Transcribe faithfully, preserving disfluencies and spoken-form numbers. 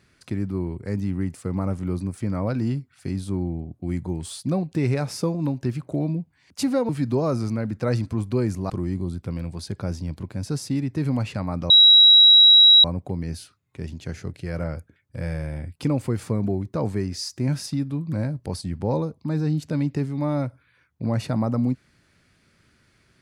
querido Andy Reid foi maravilhoso no final ali, fez o, o Eagles não ter reação, não teve como. Tivemos duvidosas na arbitragem pros dois lá, pro Eagles e também não vou ser casinha pro Kansas City. Teve uma chamada lá no começo que a gente achou que era, é, que não foi fumble e talvez tenha sido, né, posse de bola, mas a gente também teve uma, uma chamada muito